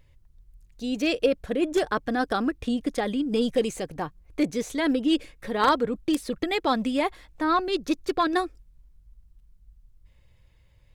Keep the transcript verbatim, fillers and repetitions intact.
की जे एह् फ्रिज अपना कम्म ठीक चाल्ली नेईं करी सकदा ते जिसलै मिगी खराब रुट्टी सु'ट्टने पौंदी ऐ तां में जिच्च पौन्नां।